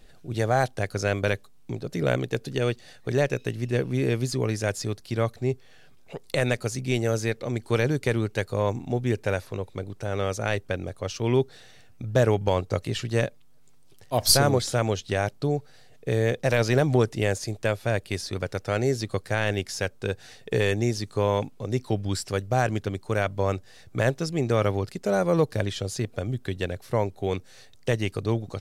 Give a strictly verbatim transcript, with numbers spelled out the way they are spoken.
ugye várták az emberek, mint Attila említett, ugye, hogy, hogy lehetett egy videó, vizualizációt kirakni. Ennek az igénye azért, amikor előkerültek a mobiltelefonok, meg utána az iPad, meg hasonlók, berobbantak, és ugye számos-számos gyártó erre azért nem volt ilyen szinten felkészülve. Tehát ha nézzük a ká en ikset, nézzük a, a Nikobuszt, vagy bármit, ami korábban ment, az mind arra volt kitalálva, lokálisan szépen működjenek frankon, tegyék a dolgokat